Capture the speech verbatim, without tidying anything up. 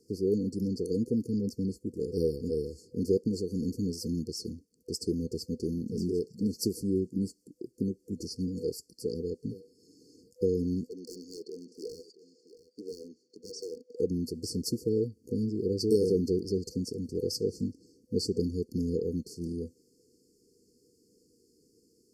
Personen, in die man so reinkommen kann, wenn es mal nicht gut läuft. Ja, ja, ja. Und wir hatten das auch am Anfang der Saison ein bisschen, das Thema, dass mit dem, also nicht so viel, nicht genug gute Stimmung auszuarbeiten. Ähm, und dann halt irgendwie auch über ähm, so ein bisschen Zufall quasi oder so, ja. Also dann solche Trends irgendwie rauslaufen, musst du dann halt nur irgendwie